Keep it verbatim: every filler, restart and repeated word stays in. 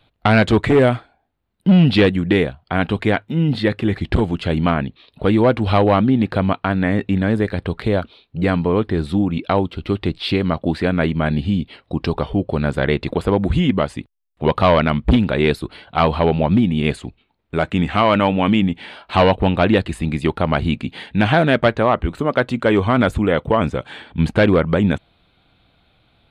anatokea nje ya Judea, anatokea nje ya kile kitovu cha imani. Kwa hiyo watu hawaamini kama ana, inaweza ikatokea jambo lote zuri au chochote chema kuhusiana na imani hii kutoka huko Nazareti. Kwa sababu hii basi wakawa wanampinga Yesu au hawamwamini Yesu. Lakini hawa wanaomwamini hawakuangalia kisingizio kama hiki. Na hayo unayapata wapi? Ukisoma katika Yohana sura ya kwanza mstari wa arobaini